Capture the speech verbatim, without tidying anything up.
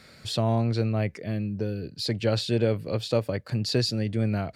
songs and like and the suggested of, of stuff, like consistently doing that